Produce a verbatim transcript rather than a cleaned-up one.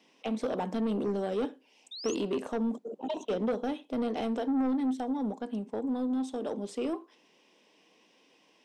Em sợ bản thân mình bị lười á, bị bị không không phát triển được ấy, cho nên là em vẫn muốn em sống ở một cái thành phố mà nó nó sôi động một xíu.